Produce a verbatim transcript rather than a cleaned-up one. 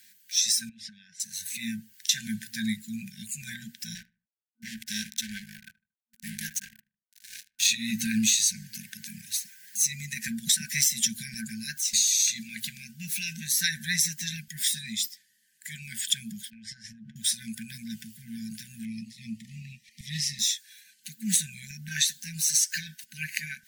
și să nu se lase, să fie cel mai puternic om. Acum e lupta, lupta cea mai mare din viața mea. Și îi transmit și salutări pe drumul ăsta. Țin minte că boxa Cristi Ciocan la Galați și m-a chemat, bă, Flaviu, stai, vrei să treci la profesioniști? Că eu nu mai făceam box, mă lăsase de box, eram pe Anglia, pe acolo, la antrenor, la antrenor pe unul. Vrei să zici, dar cum să nu, eu abia așteptam să scap, parcă